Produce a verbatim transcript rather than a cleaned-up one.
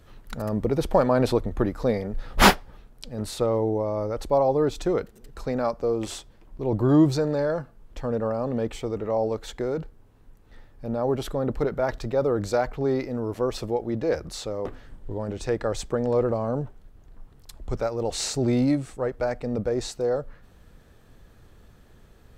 Um, but at this point, mine is looking pretty clean. And so uh, that's about all there is to it. Clean out those little grooves in there, turn it around to make sure that it all looks good. And now we're just going to put it back together exactly in reverse of what we did. So we're going to take our spring-loaded arm, put that little sleeve right back in the base there.